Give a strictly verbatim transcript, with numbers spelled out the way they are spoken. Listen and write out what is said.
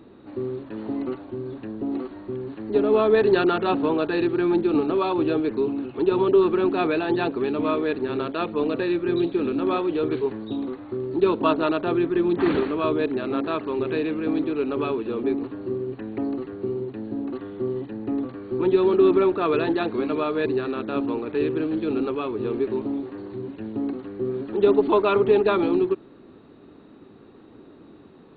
Jona wer nyana da fonga dai bre mun jono na babu jambe ko mun jo mondo bre ka bela njang ko na ba wer nyana da fonga dai bre mun jono na babu jambe ko jo pasana ta bre bre mun jono na ba wer nyana da fonga dai bre mun jono na babu jambe ko mun jo mondo bre ka bela njang ko na ba wer nyana da fonga dai bre mun jono na babu jambe ko mun jo ko fogar uten ka me